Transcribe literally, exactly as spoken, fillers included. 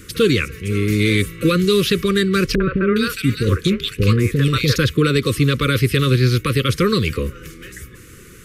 Historia. Eh, ¿Cuándo se pone en marcha la célula y por quién? ¿Esta escuela de cocina para aficionados y ese espacio gastronómico?